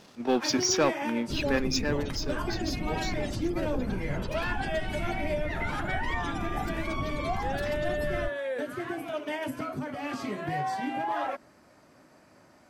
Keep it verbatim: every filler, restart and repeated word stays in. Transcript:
involves itself in humanitarian services, mostly in tribal areas. Let's get this little nasty Kardashian bitch. You come on.